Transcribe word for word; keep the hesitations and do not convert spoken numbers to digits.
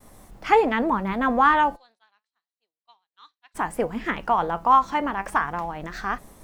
ถ้าอย่างนั้นหมอแนะนำว่าเราควรจะรักษาสิวก่อนเนาะรักษาสิวให้หายก่อนแล้วก็ค่อยมารักษารอยนะคะ